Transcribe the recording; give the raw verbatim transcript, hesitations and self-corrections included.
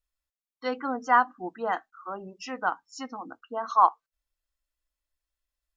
对更加普遍和一致的系统的偏好。